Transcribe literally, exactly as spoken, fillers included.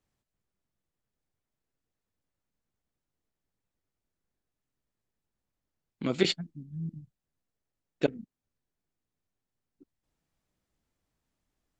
مفيش حد.